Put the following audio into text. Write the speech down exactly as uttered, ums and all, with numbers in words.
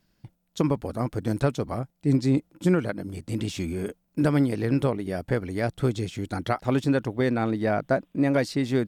Chomba Podang Pudun Tajoba, Dinji, Junulan meeting issue. Namanya Lendolia, Peblia, Toje Shutantra, Haluchin the Tukwe Nalia, that Nanga Shishu,